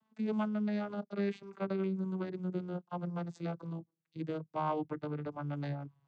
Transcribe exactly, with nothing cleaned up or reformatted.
പുതിയ മണ്ണെണ്ണയാണ് റേഷൻ കടകളിൽ നിന്ന് വരുന്നതെന്ന് അവൻ മനസ്സിലാക്കുന്നു. ഇത് പാവപ്പെട്ടവരുടെ മണ്ണെണ്ണയാണ്.